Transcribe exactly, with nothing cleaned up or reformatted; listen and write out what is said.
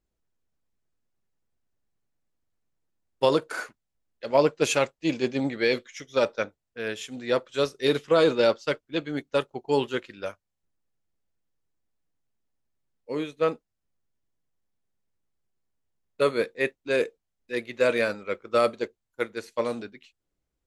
Balık ya balık da şart değil, dediğim gibi ev küçük zaten. Ee, şimdi yapacağız. Airfryer'da yapsak bile bir miktar koku olacak illa. O yüzden tabii etle de gider yani rakı. Daha bir de karides falan dedik.